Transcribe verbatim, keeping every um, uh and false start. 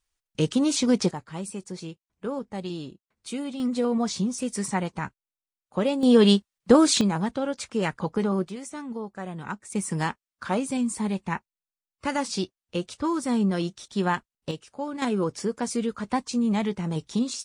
駅西口が開設し、ロータリー、駐輪場も新設された。これにより、同市長瀞地区や国道じゅうさんごうからのアクセスが改善された。ただし、駅東西の行き来は、駅構内を通過する形になるため禁止